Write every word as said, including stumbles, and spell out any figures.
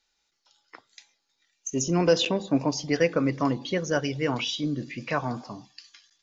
Ces inondations sont considérées comme étant les pires arrivées en Chine depuis quarante ans.